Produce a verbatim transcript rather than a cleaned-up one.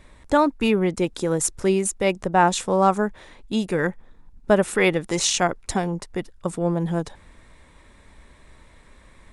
"Don't be ridiculous, please," begged the bashful lover, eager, but afraid of this sharp-tongued bit of womanhood.